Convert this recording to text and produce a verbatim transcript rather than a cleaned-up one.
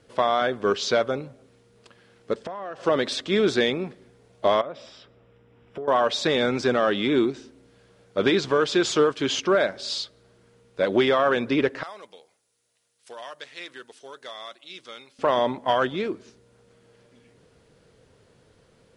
five, verse seven. But far from excusing us for our sins in our youth, these verses serve to stress that we are indeed accountable for our behavior before God even from our youth.